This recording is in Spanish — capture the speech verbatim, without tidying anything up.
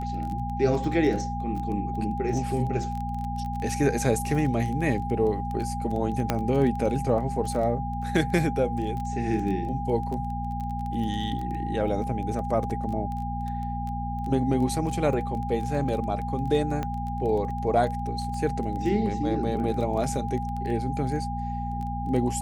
persona, ¿no? Digamos, ¿tú qué harías con, con, con un preso? Con un preso? Es que, ¿sabes qué me imaginé? Pero pues como intentando evitar el trabajo forzado también. Sí, sí, sí. Un poco. Y, y hablando también de esa parte, como me, me gusta mucho la recompensa de mermar condena por, por actos, ¿cierto? Me, sí, me, sí, me, me, bueno. me tramó bastante eso, entonces me gusta